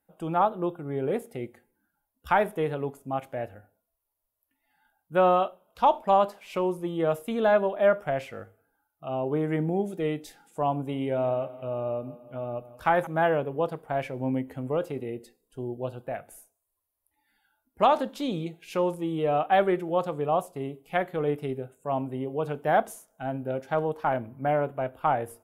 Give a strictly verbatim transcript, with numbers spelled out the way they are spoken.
do not look realistic, Pi's data looks much better. The top plot shows the uh, sea level air pressure. Uh, we removed it from the uh, uh, uh, Pi's measured water pressure when we converted it to water depth. Plot G shows the uh, average water velocity calculated from the water depth and the travel time measured by Pi's